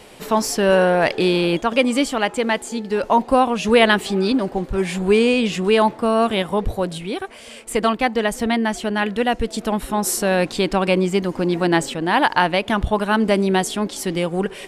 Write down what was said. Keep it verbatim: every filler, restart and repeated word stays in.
L'enfance euh, est organisée sur la thématique de encore jouer à l'infini, donc on peut jouer, jouer encore et reproduire. C'est dans le cadre de la Semaine nationale de la petite enfance euh, qui est organisée donc au niveau national avec un programme d'animation qui se déroule